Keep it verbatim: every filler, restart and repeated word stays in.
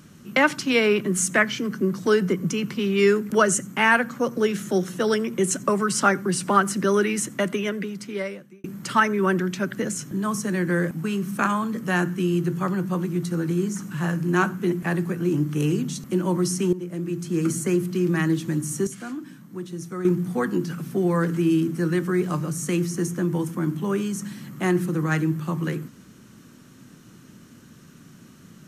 F D A inspection concluded that D P U was adequately fulfilling its oversight responsibilities at the M B T A at the time you undertook this? No, Senator. We found that the Department of Public Utilities had not been adequately engaged in overseeing the M B T A safety management system, which is very important for the delivery of a safe system, both for employees and for the riding public.